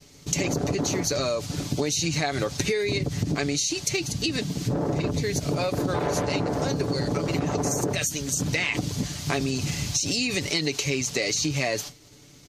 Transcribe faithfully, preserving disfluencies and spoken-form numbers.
Takes pictures of when she's having her period. I mean, she takes even pictures of her staying in underwear. I mean, how disgusting is that? I mean, she even indicates that she has